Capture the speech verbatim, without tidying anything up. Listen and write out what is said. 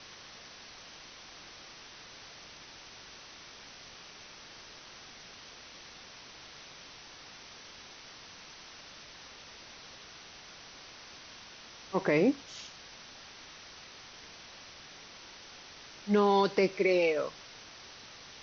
Ok. No te creo.